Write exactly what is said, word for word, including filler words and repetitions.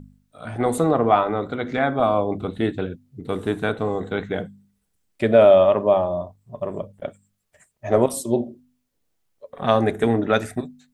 احنا وصلنا أربعة، أنا قلت لك لعبة وأنت قلت لي تلاتة، أنت قلت لي تلاتة وأنا قلت لك لعبة. كده أربع أربع لعبة. احنا بص ممكن اه نكتبهم دلوقتي في نوت.